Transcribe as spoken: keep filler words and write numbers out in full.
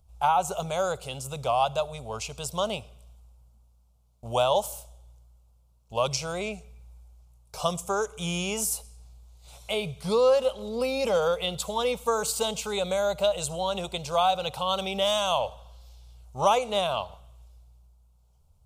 As Americans, the god that we worship is money. Wealth, luxury, comfort, ease. A good leader in twenty-first century America is one who can drive an economy now, right now.